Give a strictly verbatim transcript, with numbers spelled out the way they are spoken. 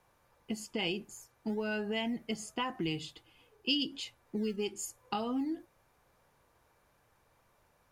estates were then established, each with its own